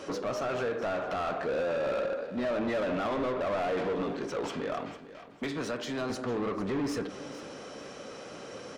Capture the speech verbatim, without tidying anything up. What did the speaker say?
Z pasáže, tak, tak e, nielen, nielen na onok, ale aj vo vnútri sa usmievam. My sme začínali spolu v roku deväťdesiat.